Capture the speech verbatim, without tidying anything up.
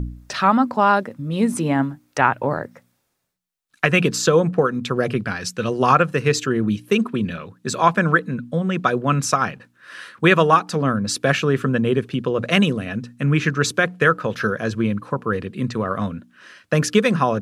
Tamaqua Museum dot org. I think it's so important to recognize that a lot of the history we think we know is often written only by one side. We have a lot to learn, especially from the native people of any land, and we should respect their culture as we incorporate it into our own. Thanksgiving holiday